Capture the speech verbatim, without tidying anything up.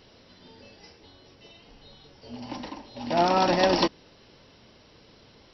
God have